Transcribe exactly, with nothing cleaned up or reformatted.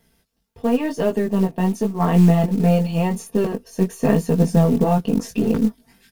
Players other than offensive linemen may enhance the success of a zone blocking scheme.